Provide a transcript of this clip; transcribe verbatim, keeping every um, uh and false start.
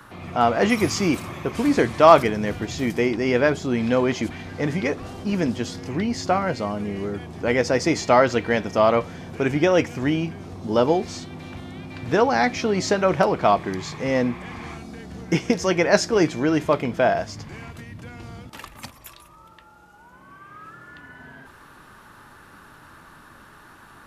Um, as you can see, the police are dogged in their pursuit. They, they have absolutely no issue. And if you get even just three stars on you, or I guess I say stars like Grand Theft Auto, but if you get like three levels, they'll actually send out helicopters. And it's like it escalates really fucking fast.